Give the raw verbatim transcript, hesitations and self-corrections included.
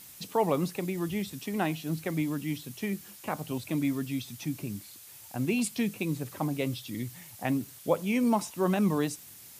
His problems can be reduced to two nations, can be reduced to two capitals, can be reduced to two kings. And these two kings have come against you. And what you must remember is